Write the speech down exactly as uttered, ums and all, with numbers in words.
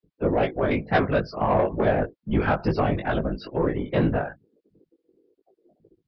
the right way. Templates are where you have design elements already in there.